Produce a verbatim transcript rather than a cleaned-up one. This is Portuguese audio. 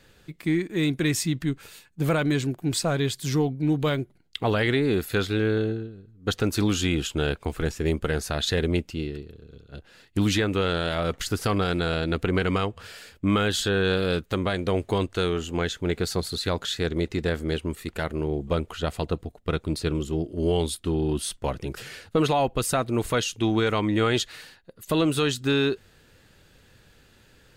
e que, em princípio, deverá mesmo começar este jogo no banco. Allegri fez-lhe bastantes elogios na conferência de imprensa à Chermiti, elogiando a, a prestação na, na, na primeira mão, mas uh, também dão conta os meios de comunicação social que Chermiti deve mesmo ficar no banco. Já falta pouco para conhecermos o, o onze do Sporting. Vamos lá ao passado no fecho do Euro Milhões. Falamos hoje de